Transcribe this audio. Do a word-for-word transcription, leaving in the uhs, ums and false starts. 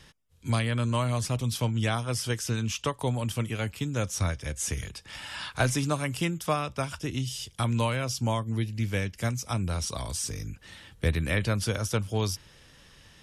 Marianne Neuhaus hat uns vom Jahreswechsel in Stockholm und von ihrer Kinderzeit erzählt. Als ich noch ein Kind war, dachte ich, am Neujahrsmorgen würde die Welt ganz anders aussehen. Wer den Eltern zuerst ein frohes